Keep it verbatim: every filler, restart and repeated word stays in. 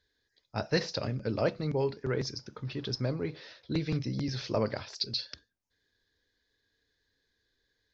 At this time, a lightning bolt erases the computer's memory, leaving the user flabbergasted.